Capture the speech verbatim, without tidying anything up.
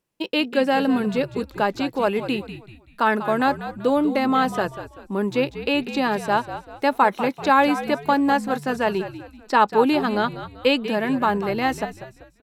एक गजाल म्हणजे उदकाची क्वॉलिटी. काणकोणांत दोन डॅमां आसात, म्हणजे एक जें आसा तें फाटले चाळीस ते पन्नास वर्सां जालीं चापोली हांगा एक धरण बांदलेलें आसा.